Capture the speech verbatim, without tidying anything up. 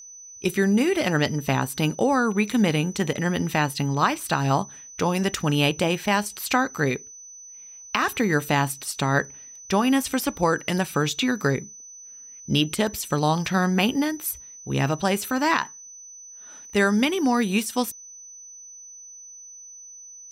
If you're new to intermittent fasting or recommitting to the intermittent fasting lifestyle, join the twenty-eight day Fast Start group. After your fast start, join us for support in the first year group. Need tips for long-term maintenance? We have a place for that. There are many more useful